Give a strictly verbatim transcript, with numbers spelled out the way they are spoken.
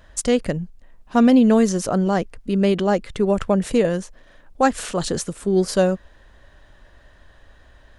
Taken, how many noises unlike be made like to what one fears? Why flutters the fool so?